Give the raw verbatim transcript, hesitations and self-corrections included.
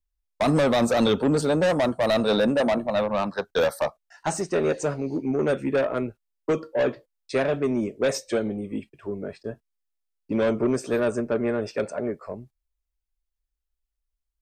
Manchmal waren es andere Bundesländer, manchmal andere Länder, manchmal einfach nur andere Dörfer. Hast du dich denn jetzt nach einem guten Monat wieder an Good Old Germany, West Germany, wie ich betonen möchte? Die neuen Bundesländer sind bei mir noch nicht ganz angekommen.